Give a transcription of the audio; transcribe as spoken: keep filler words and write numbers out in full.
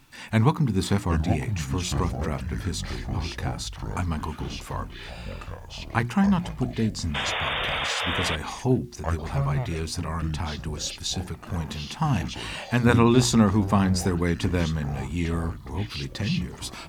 And welcome to this F R D H, First Rough Draft of History podcast. I'm Michael Goldfarb. I try not to put dates in these podcasts because I hope that they will have ideas that aren't tied to a specific point in time, and that a listener who finds their way to them in a year, or hopefully ten years,